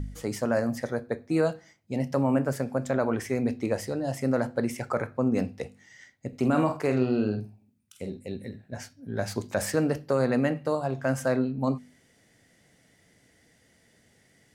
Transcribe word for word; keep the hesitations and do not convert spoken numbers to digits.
Se hizo la denuncia respectiva y en estos momentos se encuentra la Policía de Investigaciones haciendo las pericias correspondientes. Estimamos que el, el, el, el, la, la sustracción de estos elementos alcanza el monto